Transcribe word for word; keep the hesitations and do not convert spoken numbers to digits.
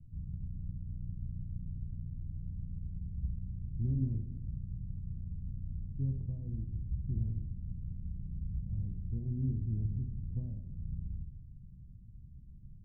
No noise. Still quiet, you know, uh, brand new, you know, it's quiet.